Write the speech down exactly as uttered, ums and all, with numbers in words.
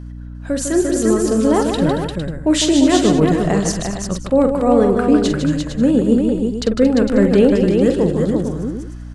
Her senses must have left her, or she never would have asked a poor crawling creature like me to bring up her dainty little one.